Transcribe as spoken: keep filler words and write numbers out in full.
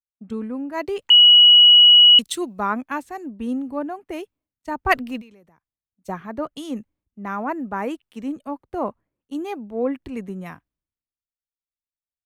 ᱰᱩᱞᱩᱝ ᱜᱟᱹᱰᱤ ᱠᱤᱪᱷᱩ ᱵᱟᱝ ᱟᱥᱟᱱ ᱵᱤᱱ ᱜᱚᱱᱚᱝ ᱛᱮᱭ ᱪᱟᱯᱟᱫ ᱜᱤᱰᱤ ᱞᱮᱫᱟ, ᱡᱟᱦᱟᱸ ᱫᱚ ᱤᱧ ᱱᱟᱣᱟᱱ ᱵᱟᱭᱤᱠ ᱠᱤᱨᱤᱧ ᱚᱠᱛᱚ ᱤᱧᱮ ᱵᱳᱞᱴ ᱞᱤᱫᱤᱧᱟ ᱾